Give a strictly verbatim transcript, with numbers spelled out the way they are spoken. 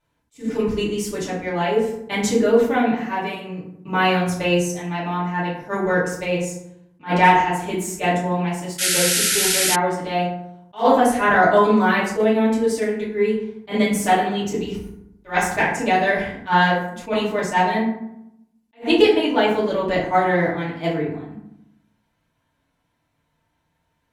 to completely switch up your life and to go from having my own space and my mom having her workspace, my dad has his schedule, my sister goes to school eight hours a day. All of us had our own lives going on to a certain degree, and then suddenly to be thrust back together uh, twenty-four seven, I think it made life a little bit harder on everyone.